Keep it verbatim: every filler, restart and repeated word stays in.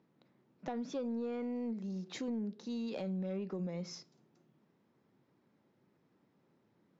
Tham Sien Yen, Lee Choon Kee and Mary Gomes.